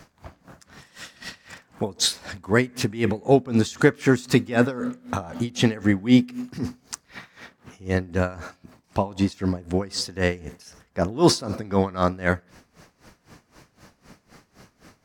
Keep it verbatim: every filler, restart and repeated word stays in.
Well, it's great to be able to open the scriptures together uh, each and every week. And uh, apologies for my voice today. It's got a little something going on there.